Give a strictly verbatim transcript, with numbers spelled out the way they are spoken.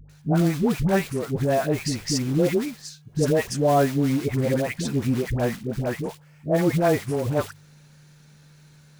And we would paint it with our A C C liveries, so that's why we, if we have an accident, we can get paid the paper. And we pay for it.